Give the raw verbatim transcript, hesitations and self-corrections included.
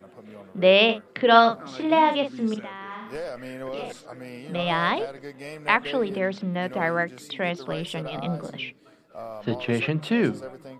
네, 그럼 실례하겠습니다. Yeah, I mean, it was, I mean, you know, May I? had a good game that Actually, day. there's no You know, direct just- you looked the right translation set in of eyes English. and, um, all of a Situation sudden, two. just everything